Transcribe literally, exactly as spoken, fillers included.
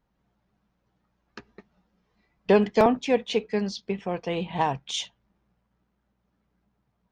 Don't count your chickens before they hatch.